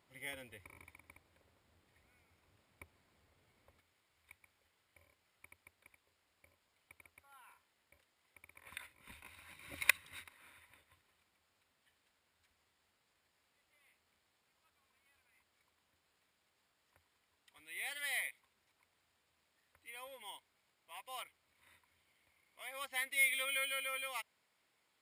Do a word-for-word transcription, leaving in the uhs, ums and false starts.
Obrigado. Cuando hierve, tira humo, vapor. Oye, vos sentís glu, glu, glu, glu, glu.